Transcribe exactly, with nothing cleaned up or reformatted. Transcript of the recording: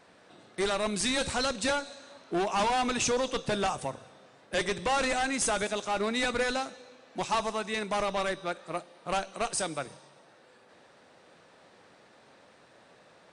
إلى رمزية حلبجة وعوامل شروط التلافر. اجد باري أني سابق القانونية بريلا محافظة دين بارا بارا رأسا بري